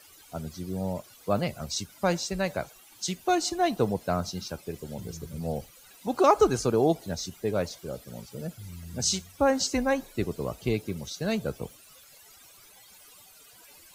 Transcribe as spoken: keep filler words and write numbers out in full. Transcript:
あの自分はね、あの失敗してないから、失敗してないと思って安心しちゃってると思うんですけども、僕は後でそれ大きなしっぺ返しだと思うんですよね。失敗してないっていうことは経験もしてないんだと。